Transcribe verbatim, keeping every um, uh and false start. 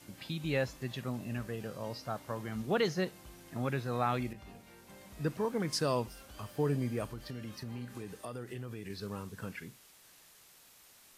the P D S Digital Innovator All-Star Program. What is it, and what does it allow you to do? The program itself afforded me the opportunity to meet with other innovators around the country.